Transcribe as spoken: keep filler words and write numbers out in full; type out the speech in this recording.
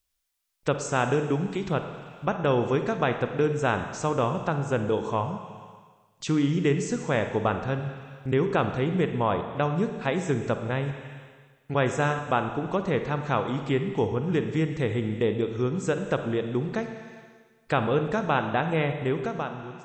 Tập xà đơn đúng kỹ thuật, bắt đầu với các bài tập đơn giản, sau đó tăng dần độ khó. Chú ý đến sức khỏe của bản thân. Nếu cảm thấy mệt mỏi, đau nhức, hãy dừng tập ngay. Ngoài ra, bạn cũng có thể tham khảo ý kiến của huấn luyện viên thể hình để được hướng dẫn tập luyện đúng cách. Cảm ơn các bạn đã nghe. Nếu các bạn muốn